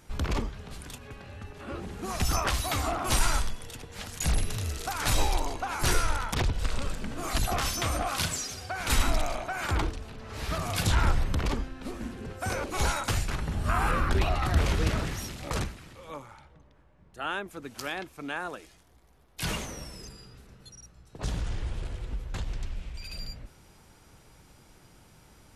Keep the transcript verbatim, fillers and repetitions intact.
Time for the grand finale.